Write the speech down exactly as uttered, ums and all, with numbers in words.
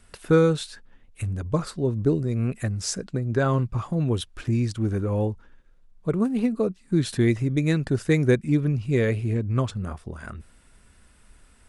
At first, in the bustle of building and settling down, Pahom was pleased with it all, but when he got used to it, he began to think that even here he had not enough land.